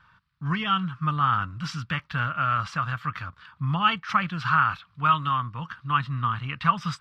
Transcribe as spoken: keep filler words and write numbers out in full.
Rian Milan, this is back to uh, South Africa. My Traitor's Heart, well-known book, nineteen ninety. It tells us